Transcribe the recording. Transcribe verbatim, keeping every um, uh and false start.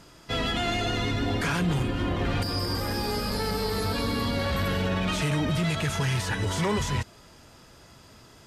Canon. Shiru, dime qué fue esa luz. No lo sé.